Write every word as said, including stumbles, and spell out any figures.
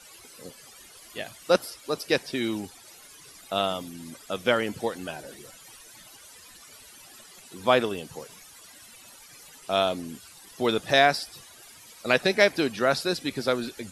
Yeah, let's let's get to um, a very important matter here. Vitally important. Um, for the past, and I think I have to address this because I was